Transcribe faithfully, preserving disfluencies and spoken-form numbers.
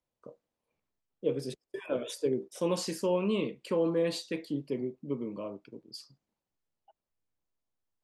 か。いや別にしてるならしてる。その思想に共鳴して聞いてる部分があるってことですか？